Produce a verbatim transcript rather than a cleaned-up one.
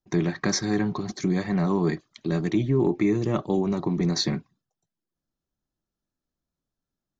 Las casas eran construidas en adobe, ladrillo o piedra o una combinación.